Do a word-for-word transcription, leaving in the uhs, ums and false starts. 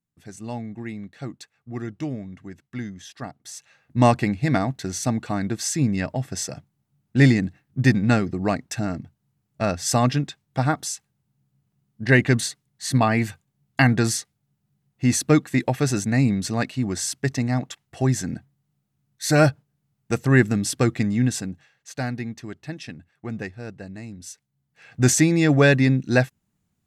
His long green coat were adorned with blue straps, marking him out as some kind of senior officer. Lillian didn't know the right term. A sergeant, perhaps? Jacobs, Smythe, Anders. He spoke the officers' names like he was spitting out poison. Sir? The three of them spoke in unison, standing to attention when they heard their names. The senior Werdian left